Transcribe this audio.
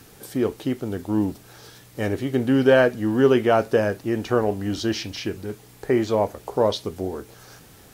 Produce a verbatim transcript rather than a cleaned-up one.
feel, keeping the groove. And if you can do that, you really got that internal musicianship that pays off across the board.